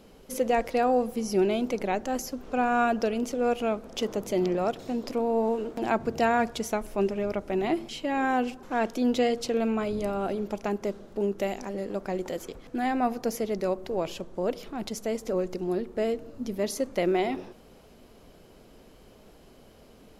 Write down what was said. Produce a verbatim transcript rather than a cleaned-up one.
Este de a crea o viziune integrată asupra dorințelor cetățenilor pentru a putea accesa fonduri europene și a atinge cele mai importante puncte ale localității. Noi am avut o serie de opt workshop-uri, acesta este ultimul, pe diverse teme.